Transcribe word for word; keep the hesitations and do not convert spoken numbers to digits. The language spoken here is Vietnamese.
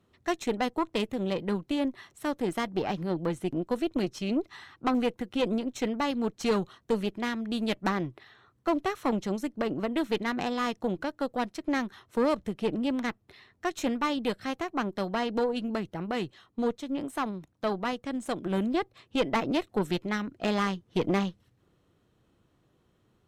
Các chuyến bay quốc tế thường lệ đầu tiên sau thời gian bị ảnh hưởng bởi dịch covid mười chín bằng việc thực hiện những chuyến bay một chiều từ Việt Nam đi Nhật Bản. Công tác phòng chống dịch bệnh vẫn được Vietnam Airlines cùng các cơ quan chức năng phối hợp thực hiện nghiêm ngặt. Các chuyến bay được khai thác bằng tàu bay Boeing bảy tám bảy, một trong những dòng tàu bay thân rộng lớn nhất, hiện đại nhất của Vietnam Airlines hiện nay.